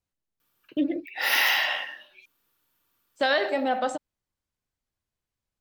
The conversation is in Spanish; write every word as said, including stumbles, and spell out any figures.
¿Sabes qué me ha pasado?